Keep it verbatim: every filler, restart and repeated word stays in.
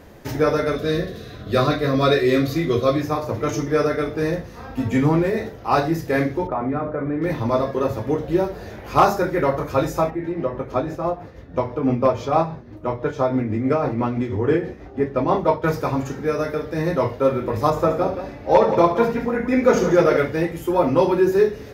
शुक्रिया अदा करते हैं यहाँ के हमारे एएमसी गोसावी साहब, सबका शुक्रिया अदा करते हैं कि जिन्होंने आज इस कैंप को कामयाब करने में हमारा पूरा सपोर्ट किया। खास करके डॉक्टर खालिद साहब की टीम, डॉक्टर खालिद साहब, डॉक्टर मुमताज शाह, डॉक्टर शारमिन डिंगा, हिमांगी घोड़े, ये तमाम डॉक्टर्स का हम शुक्रिया अदा करते हैं, डॉक्टर प्रसाद सर का और डॉक्टर्स की पूरी टीम का शुक्रिया अदा करते हैं कि सुबह नौ बजे से